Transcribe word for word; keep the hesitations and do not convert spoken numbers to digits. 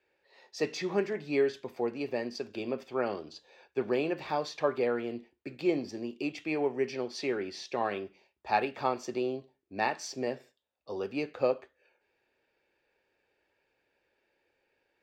Set two hundred years before the events of Game of Thrones, the reign of House Targaryen begins in the H B O original series starring Paddy Considine, Matt Smith, Olivia Cook,